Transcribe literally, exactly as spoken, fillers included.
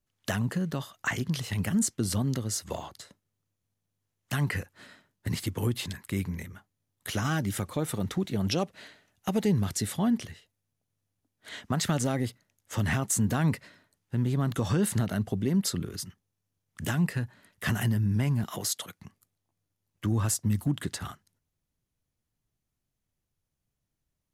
Danke doch eigentlich ein ganz besonderes Wort. Danke, wenn ich die Brötchen entgegennehme. Klar, die Verkäuferin tut ihren Job, aber den macht sie freundlich. Manchmal sage ich von Herzen Dank, wenn mir jemand geholfen hat, ein Problem zu lösen. Danke kann eine Menge ausdrücken. Du hast mir gut getan.